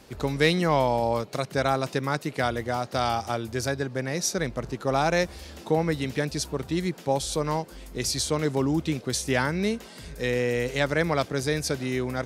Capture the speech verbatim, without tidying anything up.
Il convegno tratterà la tematica legata al design del benessere, in particolare come gli impianti sportivi possono e si sono evoluti in questi anni, eh, e avremo la presenza di un